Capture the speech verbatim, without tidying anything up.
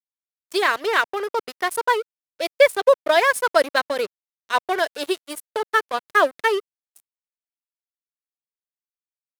ଯେ ଆମେ ଆପଣଙ୍କ ବିକାଶ ପାଇଁ ଏତେ ସବୁ ପ୍ରୟାସ କରିବା ପରେ, ଆପଣ ଏହି ଇସ୍ତଫା କଥା ଉଠାଇ